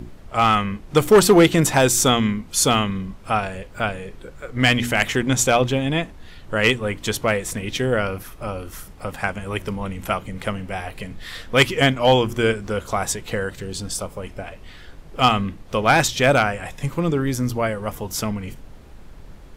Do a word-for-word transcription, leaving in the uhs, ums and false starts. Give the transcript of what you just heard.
Um, The Force Awakens has some some uh, uh, manufactured nostalgia in it, right? Like just by its nature of of of having like the Millennium Falcon coming back and like and all of the the classic characters and stuff like that. Um, The Last Jedi, I think one of the reasons why it ruffled so many